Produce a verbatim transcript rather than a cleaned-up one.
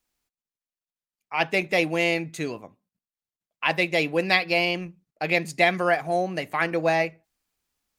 I think they win two of them. I think they win that game against Denver at home. They find a way.